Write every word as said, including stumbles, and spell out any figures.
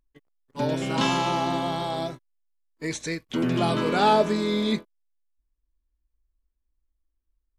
rosa e se tu lavoravi